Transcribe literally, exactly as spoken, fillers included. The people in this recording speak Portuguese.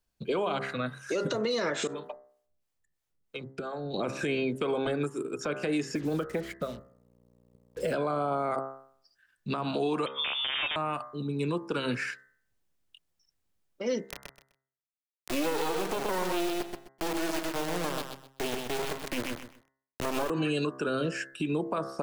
Eu acho, né? Eu também acho. Então, assim, pelo menos. Só que aí, segunda questão. Ela namora um menino trans. Ele... Namora um menino trans que no passado